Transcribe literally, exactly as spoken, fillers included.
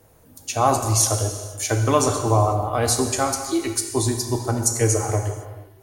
Část výsadeb však byla zachována a je součástí expozic botanické zahrady.